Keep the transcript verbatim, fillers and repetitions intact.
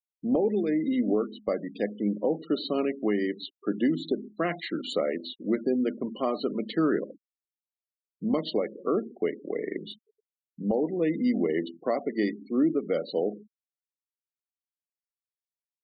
Modal A E works by detecting ultrasonic waves produced at fracture sites within the composite material. Much like earthquake waves, modal A E waves propagate through the vessel